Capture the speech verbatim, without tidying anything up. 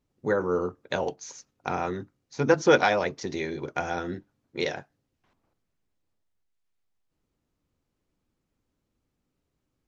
wherever else. Um, so that's what I like to do. Um, yeah.